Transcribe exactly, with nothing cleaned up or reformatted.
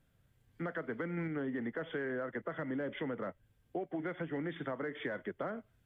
να κατεβαίνουν γενικά σε αρκετά χαμηλά υψόμετρα. Όπου δεν θα χιονίσει θα βρέξει αρκετά.